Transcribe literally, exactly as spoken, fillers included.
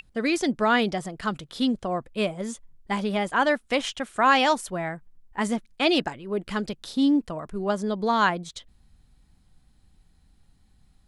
The reason Brian doesn't come to Kingthorpe is that he has other fish to fry elsewhere, as if anybody would come to Kingthorpe who wasn't obliged.